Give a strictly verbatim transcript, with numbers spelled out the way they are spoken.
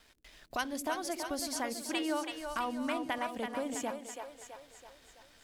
Cuando estamos expuestos al frío, aumenta la frecuencia